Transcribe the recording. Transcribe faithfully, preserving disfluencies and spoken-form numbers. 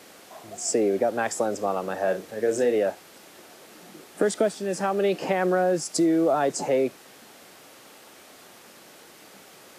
Let's see, we got Max Lensmont on my head. There goes Zadia. First question is, how many cameras do I take